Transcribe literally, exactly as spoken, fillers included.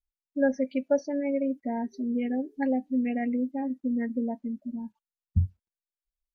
Los equipos en negrita ascendieron a la Primera Liga al final de la temporada.